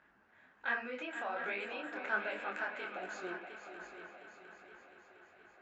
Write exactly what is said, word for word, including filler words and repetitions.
I'm waiting for Braelyn to come back from Khatib Bongsu.